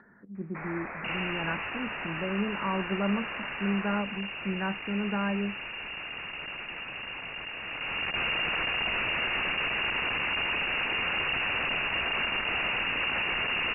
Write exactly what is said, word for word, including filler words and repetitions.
gibi bir durum yarattığı için beynin algılama kısmında bu simülasyona dair